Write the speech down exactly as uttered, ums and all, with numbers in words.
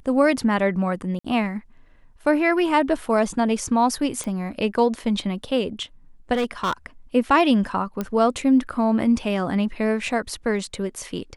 the words mattered more than the air. For here we had before us not a small sweet singer, a goldfinch in a cage, but a cock, a fighting cock with well-trimmed comb and tail and a pair of sharp spurs to its feet.